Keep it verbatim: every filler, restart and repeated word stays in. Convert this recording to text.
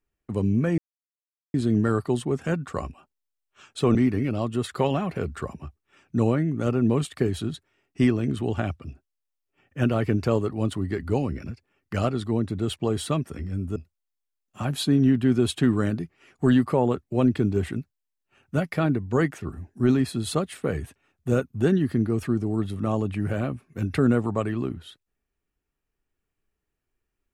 of amazing miracles with head trauma. So meeting, and I'll just call out head trauma, knowing that in most cases, healings will happen. And I can tell that once we get going in it, God is going to display something. And then I've seen you do this too, Randy, where you call it one condition. That kind of breakthrough releases such faith that then you can go through the words of knowledge you have and turn everybody loose.